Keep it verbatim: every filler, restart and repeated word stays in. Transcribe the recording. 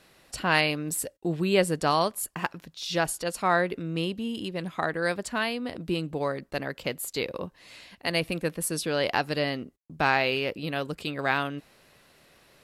times we as adults have just as hard, maybe even harder of a time being bored than our kids do. And I think that this is really evident by, you know, looking around